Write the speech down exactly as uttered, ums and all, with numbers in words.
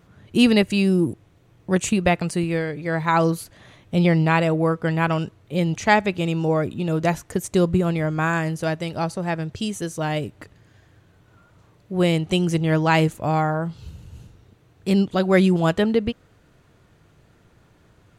even if you retreat back into your, your house and you're not at work or not on in traffic anymore, you know, that could still be on your mind. So I think also having peace is like when things in your life are in like where you want them to be.